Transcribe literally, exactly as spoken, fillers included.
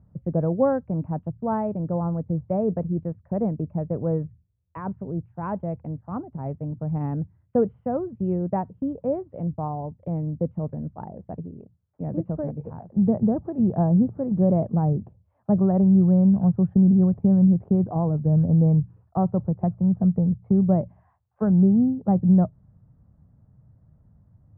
to go to work and catch a flight and go on with his day, but he just couldn't because it was absolutely tragic and traumatizing for him. So it shows you that he is involved in the children's lives that he, you know, the he's children pretty, that he has. They're pretty, uh, he's pretty good at like, like letting you in on social media with him and his kids, all of them, and then also protecting some things too. But for me, like, no,